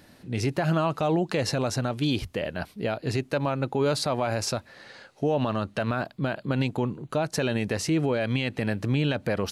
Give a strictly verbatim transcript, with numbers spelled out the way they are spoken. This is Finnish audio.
niin sitten hän alkaa lukea sellaisena viihteenä. Ja, ja sitten mä oon niin jossain vaiheessa huomannut, että mä, mä, mä niin kuin katselen niitä sivuja ja mietin, että millä perusteella